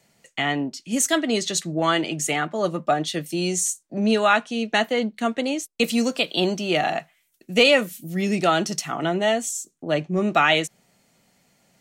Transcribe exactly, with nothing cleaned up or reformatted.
And his company is just one example of a bunch of these Miyawaki method companies. If you look at India, they have really gone to town on this. Like Mumbai is